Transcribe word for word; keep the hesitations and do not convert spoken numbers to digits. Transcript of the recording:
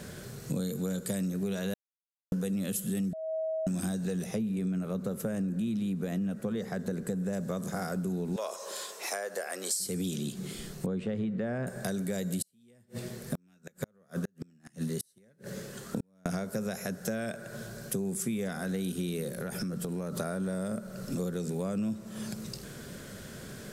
وكان يقول على بني أسد هذا الحي من غطفان قيلي بأن طليحة الكذاب أضحى عدو الله حاد عن السبيل. وشهد القادسية كما ذكروا عدد من أهل السير، وهكذا حتى توفي عليه رحمة الله تعالى ورضوانه